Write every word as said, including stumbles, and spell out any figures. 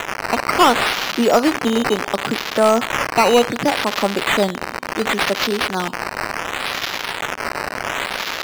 Of course, we always believe in acquittal, but we're prepared for conviction, which is the case now.